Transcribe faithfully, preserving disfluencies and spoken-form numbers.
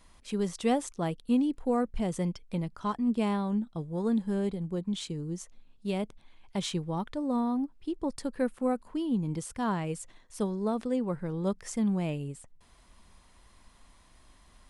She was dressed like any poor peasant in a cotton gown, a woolen hood, and wooden shoes, yet as she walked along, people took her for a queen in disguise, so lovely were her looks and ways.